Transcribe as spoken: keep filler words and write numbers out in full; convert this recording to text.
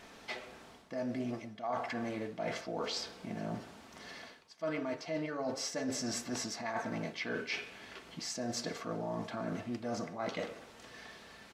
them being indoctrinated by force, you know. It's funny, my ten-year-old senses this is happening at church. He sensed it for a long time, and he doesn't like it.